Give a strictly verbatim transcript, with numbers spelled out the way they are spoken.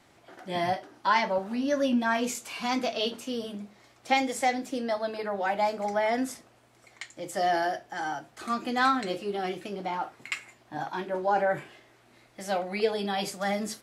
that I have a really nice ten to eighteen, ten to seventeen millimeter wide angle lens. It's a, a Tankina, and if you know anything about uh, underwater, this is a really nice lens